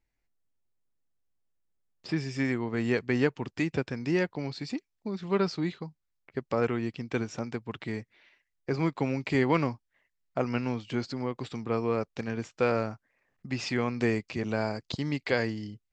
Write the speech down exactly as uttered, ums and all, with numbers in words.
Sí, sí, sí, digo, veía, veía por ti, te atendía como si sí, como si fuera su hijo. Qué padre, oye, qué interesante, porque es muy común que, bueno, al menos yo estoy muy acostumbrado a tener esta visión de que la química y